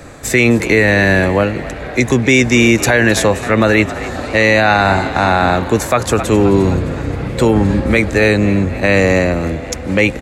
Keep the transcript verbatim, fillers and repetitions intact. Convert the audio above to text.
think, uh, well, it could be the tiredness of Real Madrid uh, a good factor to to make them uh, make